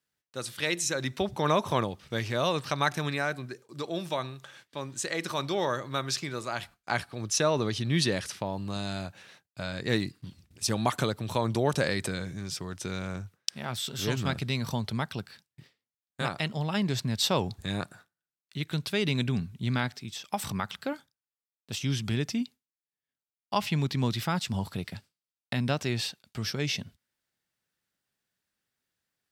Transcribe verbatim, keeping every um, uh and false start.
dat vreten ze die popcorn ook gewoon op, weet je wel. Het maakt helemaal niet uit, want de, de omvang van... Ze eten gewoon door, maar misschien dat het eigenlijk, eigenlijk om hetzelfde wat je nu zegt. Van, uh, uh, ja, het is heel makkelijk om gewoon door te eten. In een soort... Uh, ja, s- soms maak je dingen gewoon te makkelijk. Ja. Maar, en online dus net zo. Ja. Je kunt twee dingen doen. Je maakt iets afgemakkelijker. Dat is usability. Of je moet die motivatie omhoog krikken. En dat is persuasion.